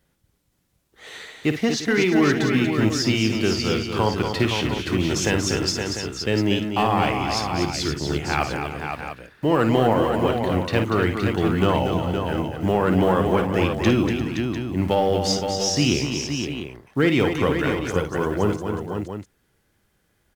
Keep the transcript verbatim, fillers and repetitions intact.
If history were to be conceived as a competition between the senses, then the eyes would certainly have it. More and more of what contemporary people know, and more and more of what they do, involves seeing. Radio programs that were once